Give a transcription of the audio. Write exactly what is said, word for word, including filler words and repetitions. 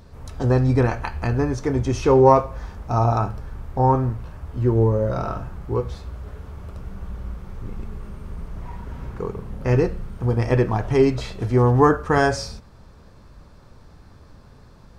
and then you're gonna and then it's gonna just show up uh, on your uh, whoops. Go to edit. I'm going to edit my page. If you're in WordPress,